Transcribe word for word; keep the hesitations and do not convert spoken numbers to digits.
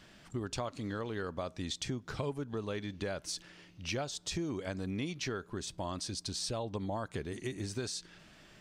We were talking earlier about these two COVID-related deaths, just two, and the knee-jerk response is to sell the market. Is this